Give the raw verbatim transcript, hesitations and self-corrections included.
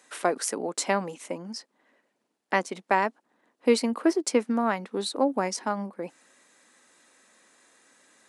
folks that will tell me things," added Bab, whose inquisitive mind was always hungry.